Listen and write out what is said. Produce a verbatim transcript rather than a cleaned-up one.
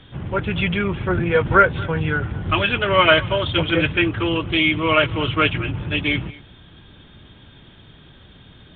What did you do for the uh, Brits when you're... I was in the Royal Air Force. I was okay. in a thing called the Royal Air Force Regiment. They do